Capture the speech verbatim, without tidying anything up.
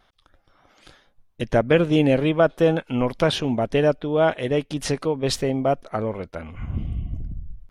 Eta berdin herri baten nortasun bateratua eraikitzeko beste hainbat alorretan.